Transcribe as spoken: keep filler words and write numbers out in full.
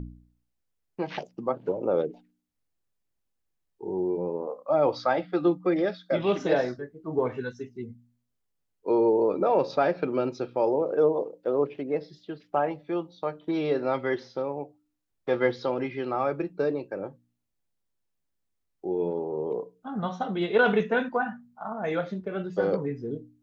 Que bacana, velho. O... Ah, o Seinfeld eu conheço, E cara. Acho que você aí, o que é que tu gosta de assistir? O... Não, o Seinfeld, mano, você falou, eu, eu cheguei a assistir o Seinfeld, só que na versão, que a versão original é britânica, né? O... Ah, não sabia. Ele é britânico, é? Ah, eu achei que era dos Estados é, Unidos, ele.